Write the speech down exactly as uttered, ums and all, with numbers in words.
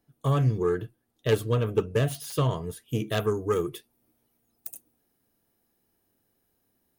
"Onward" as one of the best songs he ever wrote.